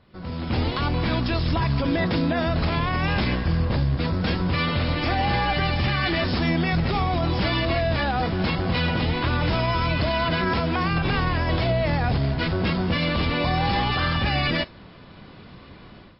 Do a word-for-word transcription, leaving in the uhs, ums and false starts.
I feel just like committing a crime. Every time you see me going somewhere, I know I'm going out of my mind, yeah. Oh, my baby.